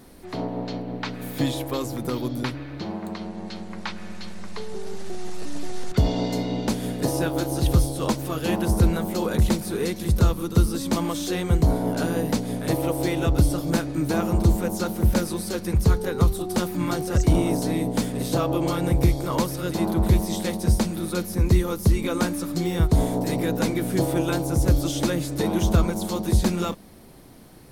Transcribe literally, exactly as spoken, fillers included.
Viel Spaß mit der Runde. Ist ja witzig, was du Opfer redest, denn dein Flow, er klingt zu eklig, da würde sich Mama schämen. Ey, ey, Flow-Fehler bis nach Mappen, während du verzweifelt versuchst halt den Takt halt noch zu treffen, Alter, easy. Ich habe meinen Gegner ausradiert, du kriegst die schlechtesten, du sollst in die Holzsieger, Lines nach mir. Digga, dein Gefühl für Lines ist halt so schlecht, ey, du stammelst vor dich hin,